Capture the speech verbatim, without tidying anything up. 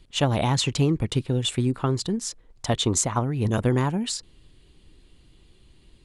Shall I ascertain particulars for you, Constance, touching salary and other matters?